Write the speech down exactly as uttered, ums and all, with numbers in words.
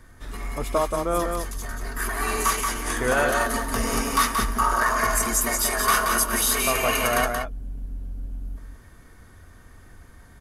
I'll start that out. Good. Sounds like that.